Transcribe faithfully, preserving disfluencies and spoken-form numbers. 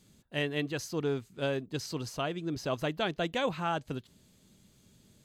and, and just sort of uh, just sort of saving themselves. They don't. They go hard for the